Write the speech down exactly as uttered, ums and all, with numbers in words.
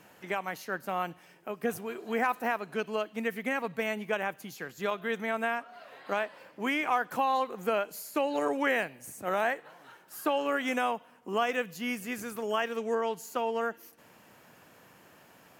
You got my shirts on, because we, we have to have a good look. You know, if you're gonna have a band, you gotta have t-shirts. Do you all agree with me on that? Right? We are called the Solar Winds, all right? Solar, you know, light of Jesus is the light of the world, solar.